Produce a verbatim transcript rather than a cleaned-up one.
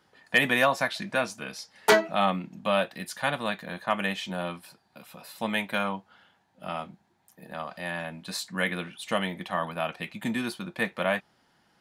if anybody else actually does this. Um, but it's kind of like a combination of, of flamenco, um, you know, and just regular strumming a guitar without a pick. You can do this with a pick, but I